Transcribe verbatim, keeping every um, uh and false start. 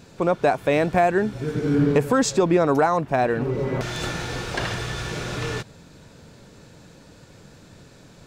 Open up that fan pattern. At first you'll be on a round pattern.